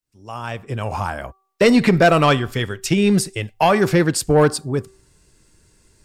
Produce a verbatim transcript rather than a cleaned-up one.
live in Ohio. Then you can bet on all your favorite teams in all your favorite sports with